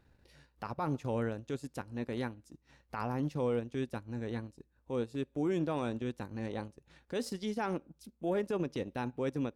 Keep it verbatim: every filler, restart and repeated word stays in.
打棒球的人就是长那个样子，打篮球的人就是长那个样子，或者是不运动的人就是长那个样子。可是实际上不会这么简单，不会这么